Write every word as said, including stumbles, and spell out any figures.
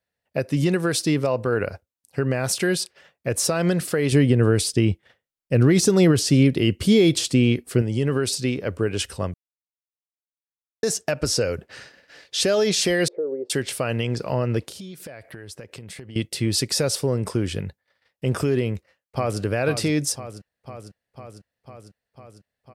at the University of Alberta, her master's at Simon Fraser University, and recently received a P H D from the University of British Columbia. In this episode, Shelley shares her research findings on the key factors that contribute to successful inclusion, including positive attitudes, positive, positive, positive, positive, positive, positive,